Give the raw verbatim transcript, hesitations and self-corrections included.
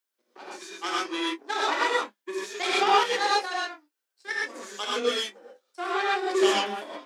This is unbelievable. No, I don't know. This is unbelievable. Unbelievable.